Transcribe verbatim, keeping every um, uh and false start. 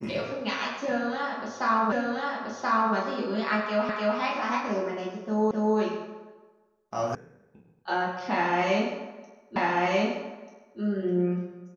Kiểu, phải ngã hết trơn á, bữa sau mà trơn á, bữa sau mà thí dụ như ai kêu kêu hát là hát liền bài này cho tui tui. Ờ. Ô kê. Kê. Ừm.